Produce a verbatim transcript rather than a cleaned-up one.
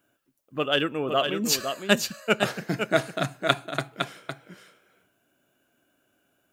But I don't know what, that, I means. Don't know what that means.